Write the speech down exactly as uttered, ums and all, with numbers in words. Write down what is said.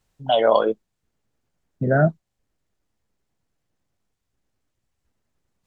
Này rồi. Thì đó.